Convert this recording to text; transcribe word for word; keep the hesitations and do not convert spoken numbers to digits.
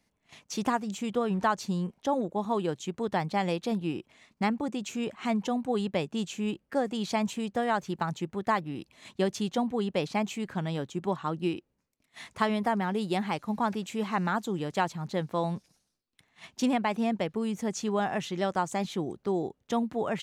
其他地区多云到晴，中午过后有局部短暂雷阵雨。南部地区和中部以北地区各地山区都要提防局部大雨，尤其中部以北山区可能有局部豪雨。桃园到苗栗沿海空旷地区和马祖有较强阵风。今天白天北部预测气温二十六到三十五度，中部二十